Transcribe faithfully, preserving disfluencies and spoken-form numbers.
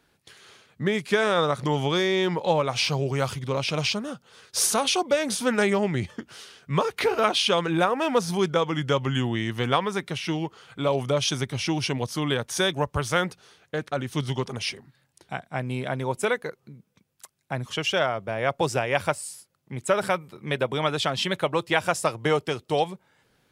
מכן אנחנו עוברים, או, לשערוריה הכי גדולה של השנה. סאשה בנקס וניומי. מה קרה שם? למה הם עזבו את דאבליו דאבליו אי? ולמה זה קשור לעובדה שזה קשור שהם רצו לייצג, represent את אליפות זוגות הנשים? אני, אני רוצה לק... אני חושב שהבעיה פה זה היחס... מצד אחד מדברים על זה שאנשים מקבלות יחס הרבה יותר טוב,